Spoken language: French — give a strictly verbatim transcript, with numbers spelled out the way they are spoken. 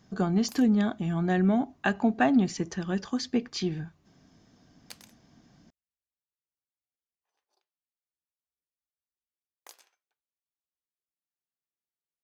Les dialogues en estonien et en allemand accompagnent cette rétrospective.